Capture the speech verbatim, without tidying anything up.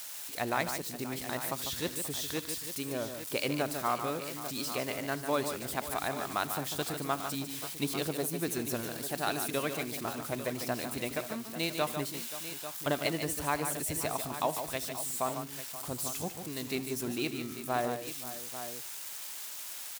erleichtert, indem ich einfach Schritt für Schritt Dinge geändert habe, die ich gerne ändern wollte. Und ich habe vor allem am Anfang Schritte gemacht, die nicht irreversibel sind, sondern ich hätte alles wieder rückgängig machen können, wenn ich dann irgendwie denke, hm, nee, doch nicht. Und am Ende des Tages ist es ja auch ein Aufbrechen von Konstrukten, in denen wir so leben, weil